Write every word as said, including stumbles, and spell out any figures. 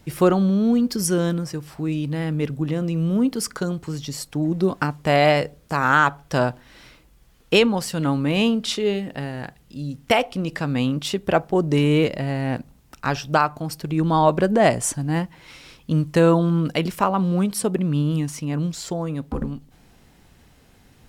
E foram muitos anos, eu fui, né, mergulhando em muitos campos de estudo até estar apta emocionalmente é, e tecnicamente para poder é, ajudar a construir uma obra dessa, né? Então, ele fala muito sobre mim, assim, era um sonho por um,